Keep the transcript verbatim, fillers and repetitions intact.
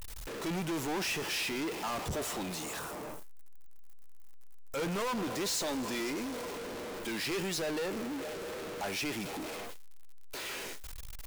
que nous devons chercher à approfondir. Un homme descendait de Jérusalem à Jéricho.